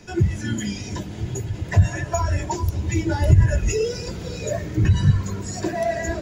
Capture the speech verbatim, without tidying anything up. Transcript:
Everybody wants to be my enemy.